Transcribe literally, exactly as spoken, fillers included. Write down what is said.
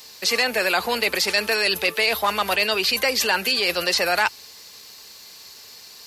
El presidente de la Junta y presidente del P P, Juanma Moreno, visita Islantille, donde se dará